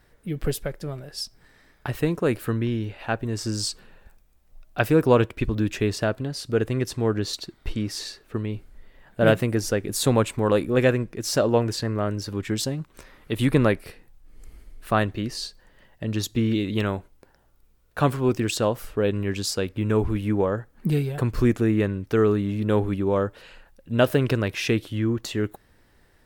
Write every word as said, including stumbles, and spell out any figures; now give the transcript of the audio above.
your perspective on this. I think like for me, happiness is, I feel like a lot of people do chase happiness, but I think it's more just peace for me. That mm. I think is like, it's so much more like, like I think it's along the same lines of what you're saying. If you can like find peace and just be, you know, comfortable with yourself, right? And you're just like, you know who you are. Yeah, yeah. Completely and thoroughly, you know who you are. Nothing can like shake you to your